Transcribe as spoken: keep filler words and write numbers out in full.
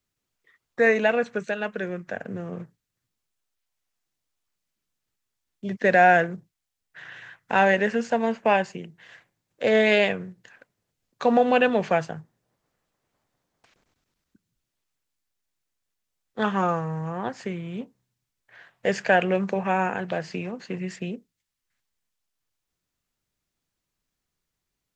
Te di la respuesta en la pregunta, no, literal. A ver, eso está más fácil. Eh, ¿Cómo muere Mufasa? Ajá, sí. Scar lo empuja al vacío, sí, sí, sí.